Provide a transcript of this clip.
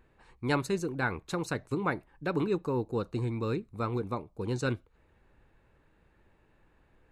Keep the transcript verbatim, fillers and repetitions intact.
nhằm xây dựng Đảng trong sạch vững mạnh, đáp ứng yêu cầu của tình hình mới và nguyện vọng của nhân dân.